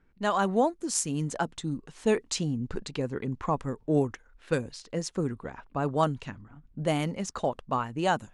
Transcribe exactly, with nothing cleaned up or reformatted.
Now I want the scenes up to thirteen put together in proper order, first as photographed by one camera, then as caught by the other.